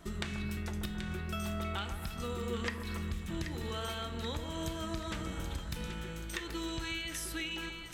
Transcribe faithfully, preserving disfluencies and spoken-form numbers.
A flor, o amor, tudo isso em